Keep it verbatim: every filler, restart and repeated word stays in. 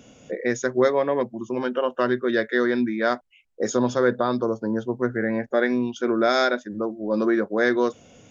ese juego, ¿no? Me puso un momento nostálgico, ya que hoy en día eso no se ve tanto, los niños pues, prefieren estar en un celular, haciendo, jugando videojuegos,